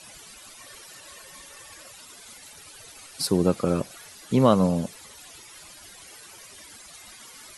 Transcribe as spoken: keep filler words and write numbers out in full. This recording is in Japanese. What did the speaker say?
そうだから今の